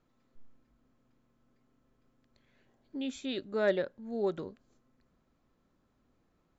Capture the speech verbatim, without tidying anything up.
неси галя воду